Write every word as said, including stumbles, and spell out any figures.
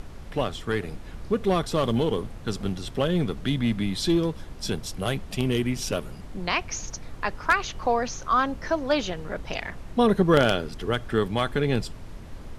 plus rating. Whitlock's Automotive has been displaying the B B B seal since nineteen eighty-seven. Next, a crash course on collision repair. Monica Braz, Director of Marketing and